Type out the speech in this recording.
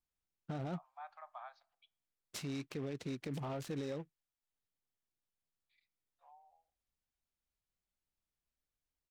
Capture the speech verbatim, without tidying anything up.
हाँ हाँ। हाँ, मैं थोड़ा बाहर से पूछ। ठीक है भाई, ठीक है, बाहर से ले आओ। तो